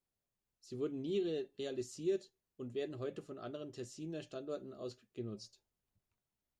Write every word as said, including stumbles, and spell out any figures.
Sie wurden nie realisiert und werden heute von anderen Tessiner Standorten aus genutzt.